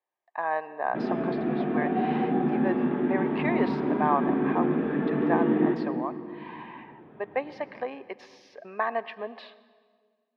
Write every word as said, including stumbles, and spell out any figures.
And uh, some customers were even very curious about how we could do that and so on. But basically, it's management